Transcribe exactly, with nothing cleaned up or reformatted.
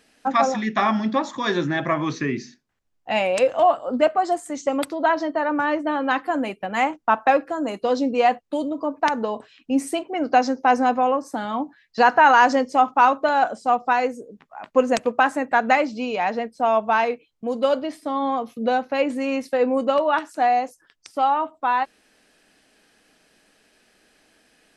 facilitar muito as coisas, né, para vocês. É, depois desse sistema, tudo a gente era mais na, na caneta, né? Papel e caneta. Hoje em dia é tudo no computador. Em cinco minutos a gente faz uma evolução, já está lá, a gente só falta, só faz, por exemplo, o paciente está dez dias, a gente só vai, mudou de som, fez isso, fez, mudou o acesso, só faz